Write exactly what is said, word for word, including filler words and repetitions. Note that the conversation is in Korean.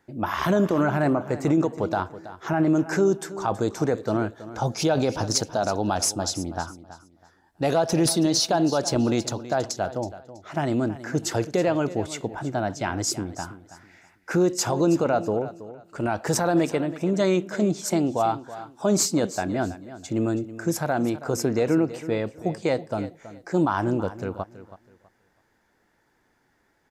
많은 돈을 하나님 앞에 드린 것보다 하나님은 그 과부의 두 렙돈을 더 귀하게 받으셨다라고 말씀하십니다. 내가 드릴 수 있는 시간과 재물이 적다 할지라도 하나님은 그 절대량을 보시고 판단하지 않으십니다. 그 적은 거라도 그러나 그 사람에게는 굉장히 큰 희생과 헌신이었다면 주님은 그 사람이 그것을 내려놓기 위해 포기했던 그 많은 것들과